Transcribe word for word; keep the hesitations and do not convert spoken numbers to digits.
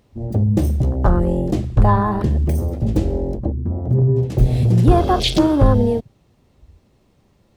Oj tak. Nie patrz na mnie.